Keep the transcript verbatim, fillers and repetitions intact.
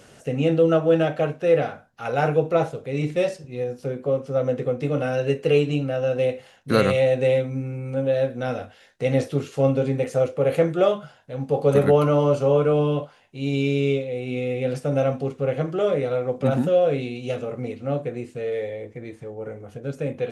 teniendo una buena cartera a largo plazo, ¿qué dices? Y estoy totalmente contigo, nada de trading, nada de, Claro, de, de, mm, de nada. Tienes tus fondos indexados, por ejemplo, un poco de correcto. bonos, oro y, y el Standard and Poor's, por ejemplo, y a largo Ujú. plazo y, y a dormir, ¿no? Que dice, que dice Warren Buffett. Esto está interesante.